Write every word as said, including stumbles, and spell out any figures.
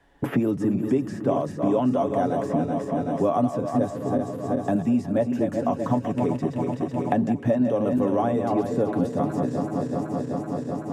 Fields in big stars beyond our galaxy were unsuccessful, and these metrics are complicated and depend on a variety of circumstances.